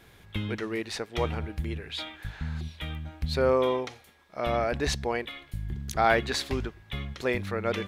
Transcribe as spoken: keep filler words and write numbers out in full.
with a radius of one hundred meters. So uh, at this point, I just flew the plane for another